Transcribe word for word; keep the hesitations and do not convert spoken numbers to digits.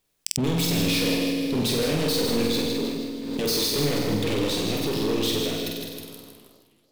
No obstant això, considerem el següent exemple: el sistema de control de senyals de velocitat.